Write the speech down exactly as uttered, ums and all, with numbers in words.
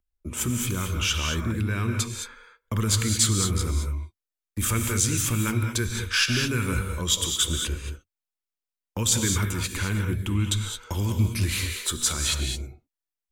und fünf Jahre schreiben gelernt, aber das ging zu langsam. Die Fantasie verlangte schnellere Ausdrucksmittel. Außerdem hatte ich keine Geduld, ordentlich zu zeichnen.